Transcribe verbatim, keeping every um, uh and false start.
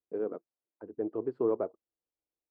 เออแบบอาจจะเป็นตัวพิสูจน์ว่าแบบ